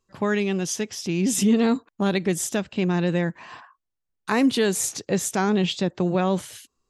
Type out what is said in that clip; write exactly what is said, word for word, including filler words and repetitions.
recording in the sixties, you know, a lot of good stuff came out of there. I'm just astonished at the wealth